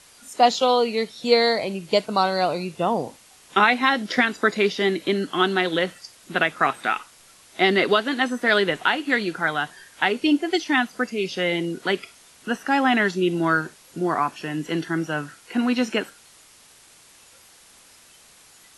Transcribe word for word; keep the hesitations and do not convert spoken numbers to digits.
special. You're here and you get the monorail or you don't. I had transportation in on my list that I crossed off. And it wasn't necessarily this. I hear you, Carla. I think that the transportation, like, the Skyliners need more more options in terms of, can we just get